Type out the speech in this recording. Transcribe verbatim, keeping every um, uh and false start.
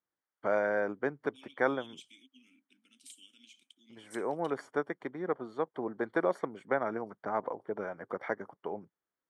فالبنت هُم مش بتتكلم. مش بيقوموا البنات الصغيرة مش بتقوم مع مش الستات بيقوموا الكبيرة؟ للستات الكبيرة بالضبط، والبنتين أصلًا مش باين عليهم التعب أو كده، يعني كانت حاجة كنت قُمت.